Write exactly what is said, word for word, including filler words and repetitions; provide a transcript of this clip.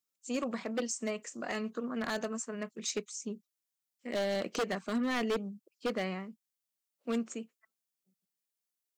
كتير، وبحب السناكس بقى يعني طول ما انا قاعدة مثلا ناكل شيبسي آه كده فاهمة، لب كده يعني. وانتي؟